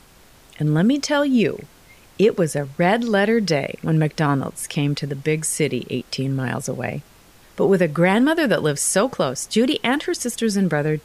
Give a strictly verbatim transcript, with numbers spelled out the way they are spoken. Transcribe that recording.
And let me tell you, it was a red-letter day when McDonald's came to the big city eighteen miles away. But with a grandmother that lived so close, Judy and her sisters and brother